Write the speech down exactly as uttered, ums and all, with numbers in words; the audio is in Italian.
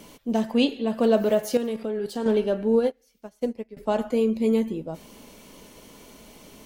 Da qui la collaborazione con Luciano Ligabue si fa sempre più forte e impegnativa.